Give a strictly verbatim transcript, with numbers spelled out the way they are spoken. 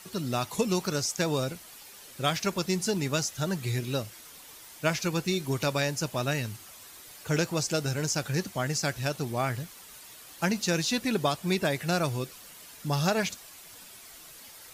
लाखो लोक रस्त्यावर राष्ट्रपतींचं निवासस्थान घेरलं. राष्ट्रपती गोटाबायांचं पलायन, खडकवासला धरण साखळीत पाणीसाठ्यात वाढ आणि चर्चेतील बातमीत ऐकणार आहोत महाराष्ट्र